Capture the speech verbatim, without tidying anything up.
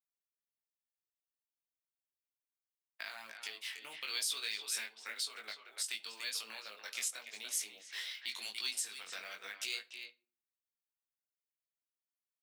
Ah, okey. No, pero eso de, o sea, correr sobre la costa y todo eso, ¿no? La verdad que está buenísimo. Y como tú dices, ¿verdad? La verdad que